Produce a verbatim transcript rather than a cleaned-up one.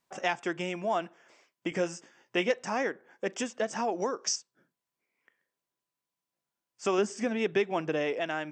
after game one because they get tired. It just that's how it works. So this is going to be a big one today, and I'm